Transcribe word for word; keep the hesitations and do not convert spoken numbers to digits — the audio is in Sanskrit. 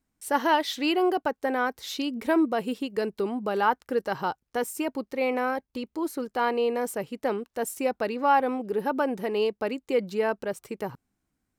सः श्रीरङ्गपत्तनात् शीघ्रं बहिः गन्तुं बलात्कृतः, तस्य पुत्रेण टीपु सुल्तानेन सहितं तस्य परिवारं गृहबन्धने परित्यज्य प्रस्थितः।